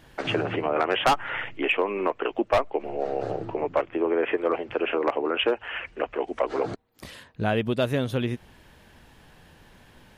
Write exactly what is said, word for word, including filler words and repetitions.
encima de la mesa, y eso nos preocupa como, como partido que defiende los intereses de los abulenses, nos preocupa. La Diputación solicita